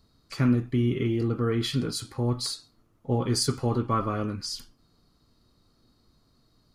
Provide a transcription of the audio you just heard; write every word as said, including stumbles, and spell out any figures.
Can it be a liberation that supports or is supported by violence?